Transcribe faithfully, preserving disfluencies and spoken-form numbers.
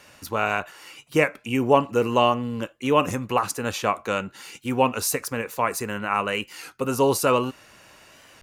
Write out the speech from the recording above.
where, yep, you want the long, you want him blasting a shotgun, you want a six-minute fight scene in an alley, but there's also a